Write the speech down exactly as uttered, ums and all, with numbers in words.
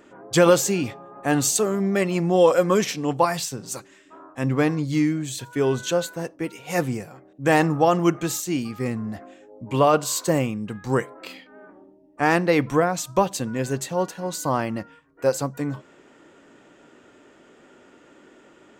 jealousy, and so many more emotional vices, and when used feels just that bit heavier than one would perceive in blood-stained brick. And a brass button is a telltale sign that something